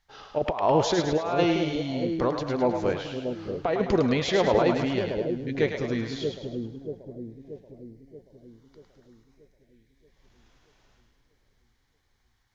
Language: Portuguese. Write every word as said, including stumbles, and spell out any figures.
Opa, eu chego lá e pronto, e logo vejo. Pá, eu por mim chegava lá e via. E o que é que tu dizes?